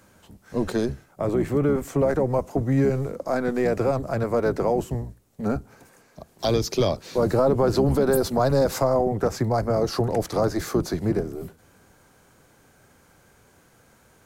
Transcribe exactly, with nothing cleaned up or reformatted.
Okay. Also ich würde vielleicht auch mal probieren, eine näher dran, eine weiter draußen. Ne? Alles klar. Weil gerade bei so einem Wetter ist meine Erfahrung, dass sie manchmal schon auf dreißig, vierzig Meter sind.